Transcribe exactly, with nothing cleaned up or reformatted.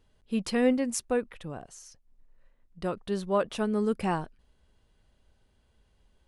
He turned and spoke to us. "Doctor's watch on the lookout."